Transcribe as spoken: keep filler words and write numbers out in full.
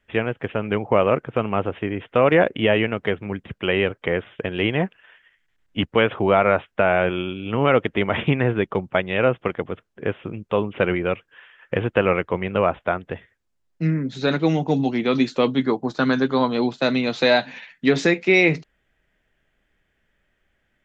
opciones que son de un jugador, que son más así de historia, y hay uno que es multiplayer, que es en línea, y puedes jugar hasta el número que te imagines de compañeros, porque pues es un- todo un servidor. Ese te lo recomiendo bastante. Mm, suena como, como un poquito distópico, justamente como me gusta a mí. O sea, yo sé que